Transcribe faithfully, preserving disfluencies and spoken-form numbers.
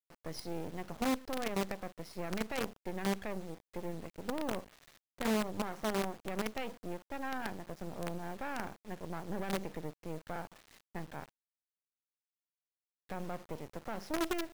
ったし、なんか本当はやめたかったし、やめたいって何回も言ってるんだけど、でもまあそのやめたいって言ったら、なんかそのオーナーがなんかまあなだめてくるっていうか、なんか頑張ってるとか、そういう